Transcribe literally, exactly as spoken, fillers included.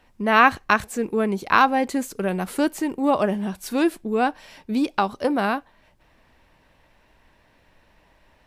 nach achtzehn Uhr nicht arbeitest oder nach vierzehn Uhr oder nach zwölf Uhr, wie auch immer,